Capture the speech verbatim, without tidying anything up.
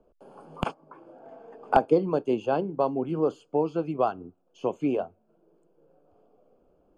Aquell mateix any va morir l'esposa d'Ivan, Sofia.